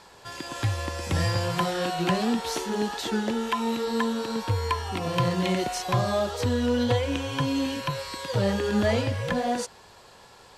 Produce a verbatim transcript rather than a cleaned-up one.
Never glimpse the truth when it's far too late, when they pass